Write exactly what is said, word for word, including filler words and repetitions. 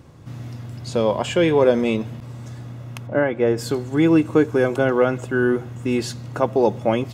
So I'll show you what I mean. Alright guys, so really quickly I'm going to run through these couple of points